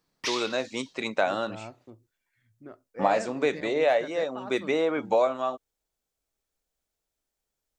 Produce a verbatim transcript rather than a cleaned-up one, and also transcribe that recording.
tudo, né, vinte, trinta anos. Exato. Não Mas é, um tem bebê alguns que aí até é um passam bebê disso. reborn, uma